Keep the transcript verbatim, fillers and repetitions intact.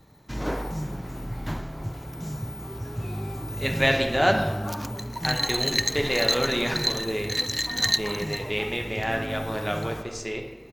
En realidad, ante un peleador, digamos, de, de, de, de M M A, digamos, de la U F C,